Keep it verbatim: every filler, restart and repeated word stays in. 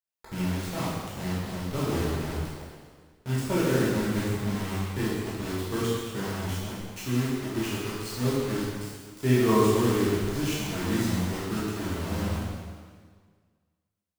Say those earlier positions are reasonable for